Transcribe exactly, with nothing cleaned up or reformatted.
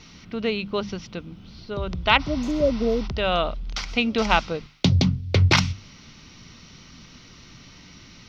to the ecosystem. So that would be a great uh, thing to happen.